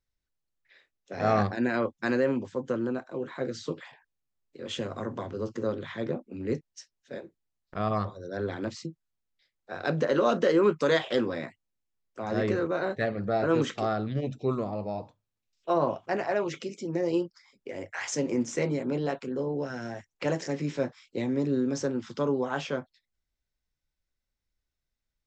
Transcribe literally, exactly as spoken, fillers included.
اه. فانا انا دايما بفضل ان انا اول حاجه الصبح يا باشا اربع بيضات كده ولا حاجه اومليت، فاهم؟ اه. واقعد ادلع نفسي، ابدا اللي هو ابدا يومي بطريقه حلوه يعني. بعد كده ايوه، بقى تعمل بقى انا مشكلة، تصحى المود كله على بعضه. اه انا انا مشكلتي ان انا ايه، يعني احسن انسان يعمل لك اللي هو اكلات خفيفه، يعمل مثلا فطار وعشاء.